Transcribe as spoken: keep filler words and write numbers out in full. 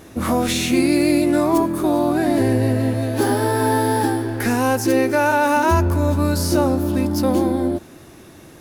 星の声風が運ぶソフトリトーン